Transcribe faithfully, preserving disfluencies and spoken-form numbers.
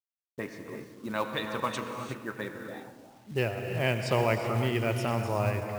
basically. You know, it's a bunch of pick your favorite band. Yeah, and so like for me, that sounds like